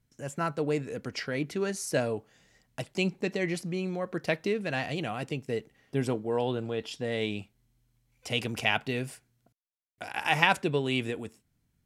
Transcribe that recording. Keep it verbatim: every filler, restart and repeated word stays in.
That's not the way that they're portrayed to us. So I think that they're just being more protective. And I, you know, I think that there's a world in which they take them captive. I have to believe that with